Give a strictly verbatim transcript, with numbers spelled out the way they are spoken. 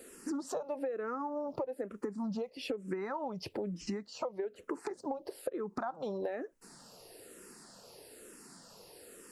No céu do verão, por exemplo, teve um dia que choveu e, tipo, o dia que choveu, tipo, fez muito frio pra mim, né?